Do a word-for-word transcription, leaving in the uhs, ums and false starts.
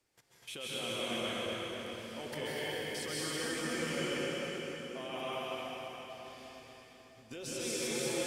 Shut down. Okay, so you're here. Uh, this is